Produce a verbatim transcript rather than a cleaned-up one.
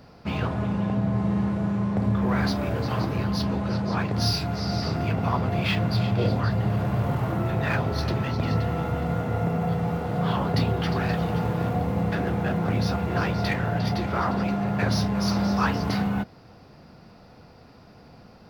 Grasping upon the unspoken rights of the abominations born in Hell's dominion. Haunting dread and the memories of night terrors devouring the essence of light.